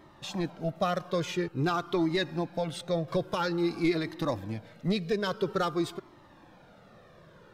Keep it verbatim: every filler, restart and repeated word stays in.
Oparto się na tą jedną polską kopalnię i elektrownię. Nigdy na to Prawo i Sprawiedliwość